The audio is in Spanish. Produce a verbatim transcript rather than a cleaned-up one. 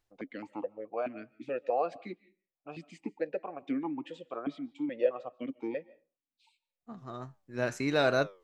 de que va a estar muy buena. Y sobre todo es que, no sé si te diste cuenta, pero metieron a muchos superhéroes y muchos villanos aparte, ¿eh? Ajá. La, sí, la verdad,